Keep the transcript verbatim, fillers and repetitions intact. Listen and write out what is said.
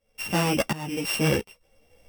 side of the shirt.